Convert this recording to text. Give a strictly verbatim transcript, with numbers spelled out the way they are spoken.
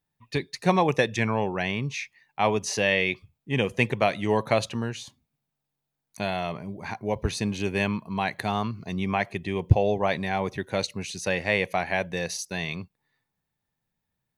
to, to come up with that general range, I would say, you know, think about your customers, uh, and what percentage of them might come. And you might could do a poll right now with your customers to say, hey, if I had this thing,